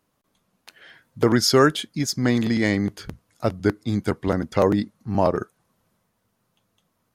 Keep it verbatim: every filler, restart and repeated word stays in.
The research is mainly aimed at the interplanetary matter.